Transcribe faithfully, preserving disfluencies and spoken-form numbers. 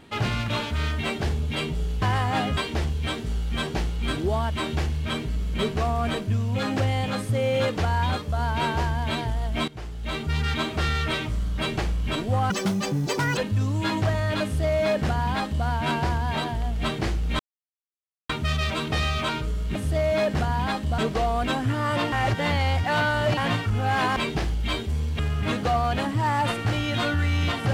What you gonna do when I say bye-bye? What you gonna do when I say bye-bye? Say bye-bye. You're gonna hang there and cry. You're gonna ask me the reason.